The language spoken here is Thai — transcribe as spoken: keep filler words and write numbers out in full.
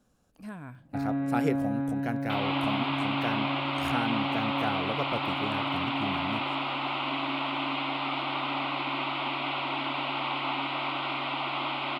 นะครับสาเหตุของของการเกาของของการคันการเกาแล้วก็ปฏิกิริยาของผิวหนังเนี่ย